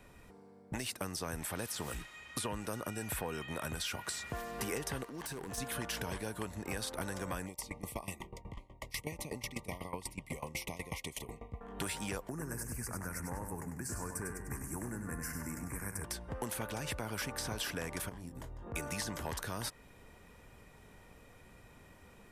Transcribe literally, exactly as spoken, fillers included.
Nicht an seinen Verletzungen, sondern an den Folgen eines Schocks. Die Eltern Ute und Siegfried Steiger gründen erst einen gemeinnützigen Verein. Später entsteht daraus die Björn-Steiger-Stiftung. Durch ihr unerlässliches Engagement wurden bis heute Millionen Menschenleben gerettet und vergleichbare Schicksalsschläge vermieden. In diesem Podcast